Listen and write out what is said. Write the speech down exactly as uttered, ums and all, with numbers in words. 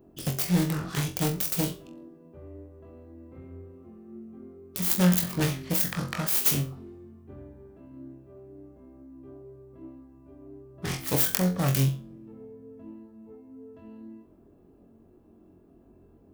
eternal identity. It's not of my physical costume. My physical body